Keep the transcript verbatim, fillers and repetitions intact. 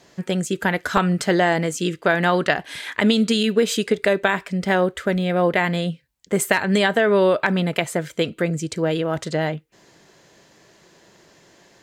things you've kind of come to learn as you've grown older. I mean, do you wish you could go back and tell twenty-year-old Annie this, that and the other? Or, I mean, I guess everything brings you to where you are today.